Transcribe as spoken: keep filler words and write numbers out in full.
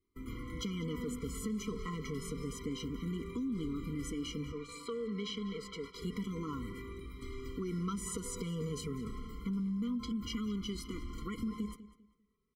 J N F is the central address of this vision and the only organization whose sole mission is to keep it alive. We must sustain Israel and the mounting challenges that threaten its